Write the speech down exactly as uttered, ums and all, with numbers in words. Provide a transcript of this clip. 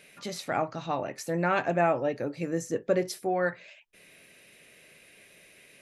just for alcoholics. They're not about like, okay, this is it, but it's for